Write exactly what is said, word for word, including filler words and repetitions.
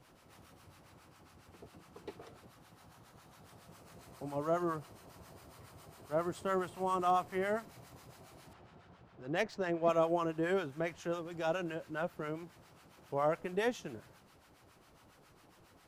Pull my rubber, rubber service wand off here. The next thing what I want to do is make sure that we got enough room for our conditioner.